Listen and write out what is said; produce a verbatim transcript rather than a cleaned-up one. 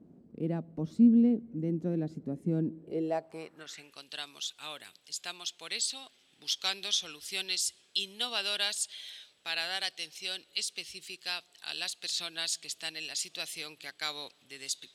era posible dentro de la situación en la que nos encontramos ahora. Estamos por eso buscando soluciones innovadoras para dar atención específica a las personas que están en la situación que acabo de